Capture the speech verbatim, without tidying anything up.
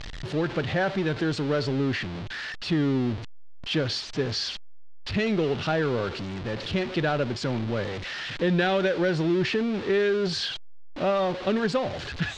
for it, but happy that there's a resolution to just this tangled hierarchy that can't get out of its own way. And now that resolution is uh, unresolved.